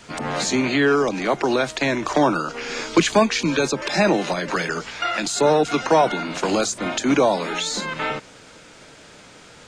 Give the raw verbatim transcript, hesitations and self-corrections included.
See here on the upper left-hand corner, which functioned as a panel vibrator and solved the problem for less than two dollars.